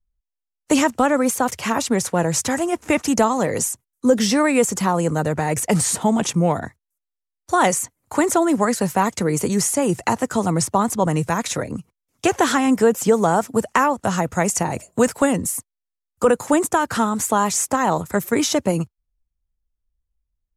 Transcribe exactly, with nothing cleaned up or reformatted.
They have buttery soft cashmere sweaters starting at fifty dollars, luxurious Italian leather bags, and so much more. Plus, Quince only works with factories that use safe, ethical, and responsible manufacturing. Get the high-end goods you'll love without the high price tag with Quince. Go to quince.com slash style for free shipping